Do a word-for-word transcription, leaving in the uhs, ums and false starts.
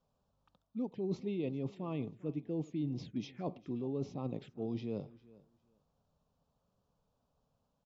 Look closely and you'll find vertical fins which help to lower sun exposure.